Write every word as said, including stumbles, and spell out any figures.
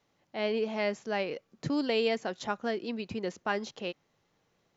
and it has like two layers of chocolate in between the sponge cake